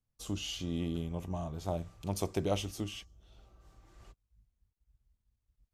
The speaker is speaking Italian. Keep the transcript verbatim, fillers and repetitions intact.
sushi normale, sai? Non so, ti piace il sushi?